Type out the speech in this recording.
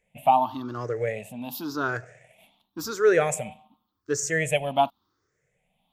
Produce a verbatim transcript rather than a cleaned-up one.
and follow him in all their ways. And this is uh, this is really awesome, this series that we're about to